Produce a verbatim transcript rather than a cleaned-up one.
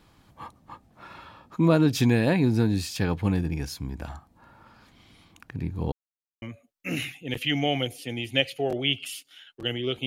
흑마늘 진행 윤선주 씨 제가 보내드리겠습니다. 그리고 In a few moments in these next four weeks, we're going to be looking